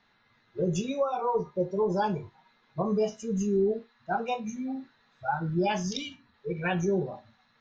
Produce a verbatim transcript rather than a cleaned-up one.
Le Jiu arrose Petroșani, Bombești Jiu, Target Jiu, Farviasi e Craiova.